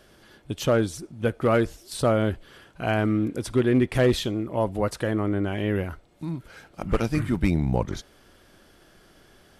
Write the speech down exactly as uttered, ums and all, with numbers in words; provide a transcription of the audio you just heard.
it shows the growth. So um, it's a good indication of what's going on in our area. Mm. But I think you're being modest.